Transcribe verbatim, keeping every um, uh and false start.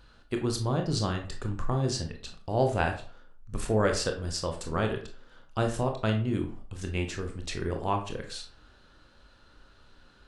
It was my design to comprise in it all that, before I set myself to write it, I thought I knew of the nature of material objects.